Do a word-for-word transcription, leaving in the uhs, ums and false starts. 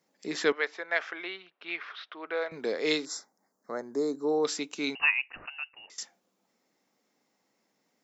It should definitely give students the edge when they go seeking.